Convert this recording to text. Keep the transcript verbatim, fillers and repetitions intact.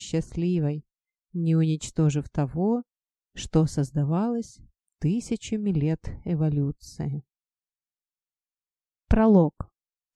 счастливой, не уничтожив того, что создавалось тысячами лет эволюции. Пролог.